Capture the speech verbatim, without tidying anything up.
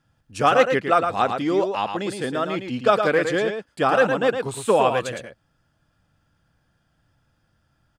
જ્યારે કેટલાક ભારતીયો આપણી સેનાની ટીકા કરે છે, ત્યારે મને ગુસ્સો આવે છે.